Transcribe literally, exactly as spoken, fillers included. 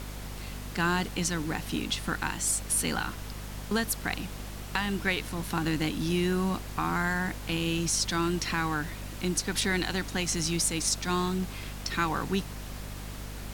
God is a refuge for us, Selah. Let's pray. I'm grateful, Father, that you are a strong tower. In Scripture and other places, you say strong tower. We